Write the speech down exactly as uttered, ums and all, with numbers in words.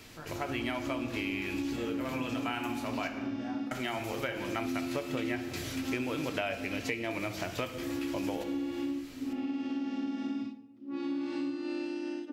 Có khác gì nhau không thì thưa các bác luôn là ba năm sáu bảy, khác nhau mỗi về một năm sản xuất thôi nhé. Cứ mỗi một đời thì nó chênh nhau một năm sản xuất. Còn bộ